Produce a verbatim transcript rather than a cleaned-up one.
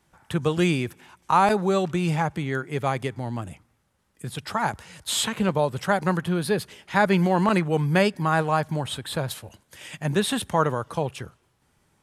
to believe I will be happier if I get more money. It's a trap. Second of all, the trap number two is this: having more money will make my life more successful. And this is part of our culture.